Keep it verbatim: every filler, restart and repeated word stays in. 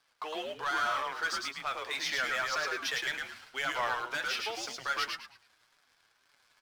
gold brown crispy puff pastry on the outside of the chicken. We have our vegetables, some fresh